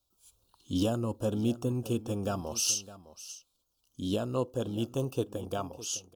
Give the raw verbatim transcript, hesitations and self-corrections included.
Ya no permiten que tengamos. Ya no permiten que tengamos.